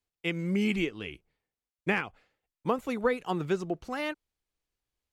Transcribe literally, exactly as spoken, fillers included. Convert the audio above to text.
immediately. Now, monthly rate on the Visible plan,